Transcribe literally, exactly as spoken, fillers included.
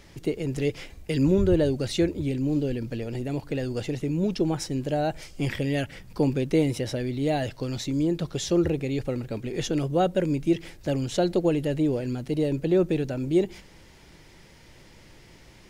entre el mundo de la educación y el mundo del empleo. Necesitamos que la educación esté mucho más centrada en generar competencias, habilidades, conocimientos que son requeridos para el mercado de empleo. Eso nos va a permitir dar un salto cualitativo en materia de empleo, pero también